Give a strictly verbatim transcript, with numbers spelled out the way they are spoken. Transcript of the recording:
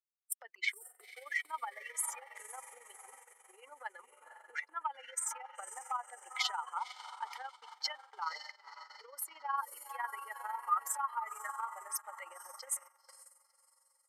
वनस्पतिषु उपोष्णवलयस्य तृणभूमिः, वेणुवनम्, उष्णवलयस्य पर्णपातवृक्षाः अथ picture plant, Drosera इत्यादयः मांसाहारिणः वनस्पतयः च सन्ति।